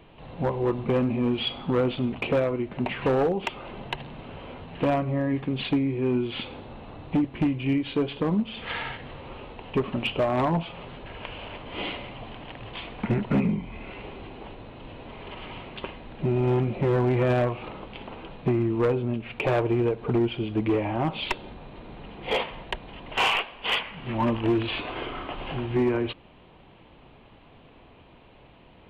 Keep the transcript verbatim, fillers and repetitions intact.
what would have been his resonant cavity controls. Down here you can see his D P G systems, different styles. And here we have the resonant cavity that produces the gas. One of his V I C